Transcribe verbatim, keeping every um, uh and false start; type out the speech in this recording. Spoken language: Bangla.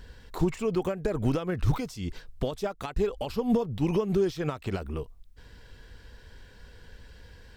খুচরো দোকানটার গুদামে ঢুকেছি, পচা কাঠের অসম্ভব দুর্গন্ধ এসে নাকে লাগলো।